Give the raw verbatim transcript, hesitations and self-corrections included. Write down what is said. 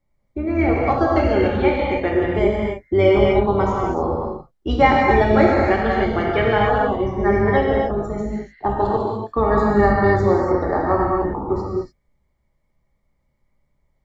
Tiene otra tecnología que te permite leer un poco más cómodo. Y ya, y la puedes sacarnos en cualquier lado, es una libreta, entonces tampoco corres un gran riesgo de que te la roben, como tú.